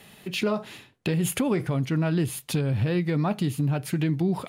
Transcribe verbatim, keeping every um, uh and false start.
Der Historiker und Journalist Helge Mathiesen hat zu dem Buch